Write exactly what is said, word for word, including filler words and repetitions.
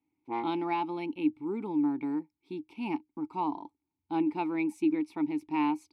Unraveling a brutal murder he can't recall. Uncovering secrets from his past